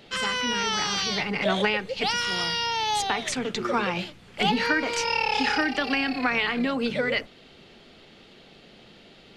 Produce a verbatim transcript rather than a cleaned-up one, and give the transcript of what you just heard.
Zach and I were out here, and, and a lamp hit the floor. Spike started to cry, and he heard it. He heard the lamp, Ryan. I know he heard it.